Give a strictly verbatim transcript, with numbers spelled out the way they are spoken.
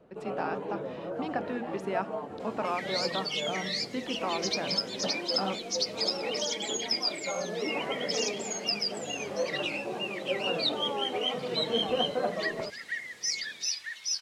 Sitä, että minkä tyyppisiä operaatioita äh, digitaalisen äh,